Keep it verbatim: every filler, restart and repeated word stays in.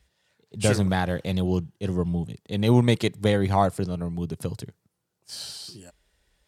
It doesn't True. matter, and it will it'll remove it, and it will make it very hard for them to remove the filter. Yeah.